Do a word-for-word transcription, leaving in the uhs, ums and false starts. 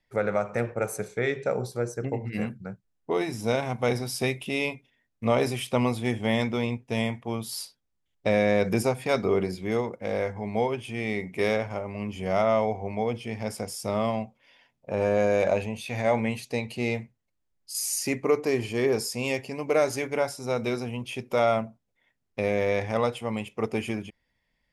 que vai levar tempo para ser feita ou se vai ser pouco tempo, Uhum. né? Pois é, rapaz, eu sei que nós estamos vivendo em tempos é, desafiadores, viu? É, rumor de guerra mundial, rumor de recessão. É, a gente realmente tem que se proteger, assim. Aqui no Brasil, graças a Deus, a gente está relativamente protegido